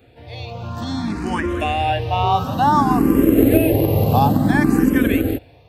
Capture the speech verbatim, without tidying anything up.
eighteen point five miles an hour. Good. Up next is going to be